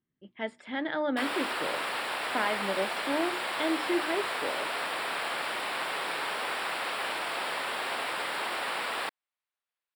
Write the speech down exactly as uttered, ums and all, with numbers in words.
has ten elementary schools, five middle schools, and two high schools.